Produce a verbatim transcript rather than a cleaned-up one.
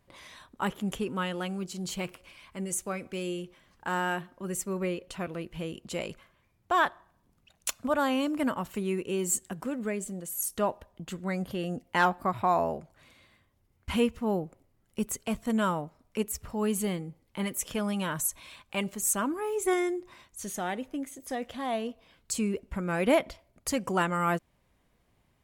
I can keep my language in check, and this won't be, uh, or this will be totally P G. But what I am going to offer you is a good reason to stop drinking alcohol. People, it's ethanol, it's poison, and it's killing us. And for some reason, society thinks it's okay to promote it, to glamorize